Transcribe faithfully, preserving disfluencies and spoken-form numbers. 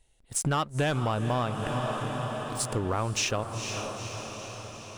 It's not them, my mind. It's the round shot.